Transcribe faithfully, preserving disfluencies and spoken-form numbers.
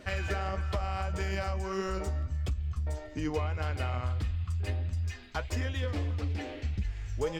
As I'm for the world, you wanna know. I tell you, when you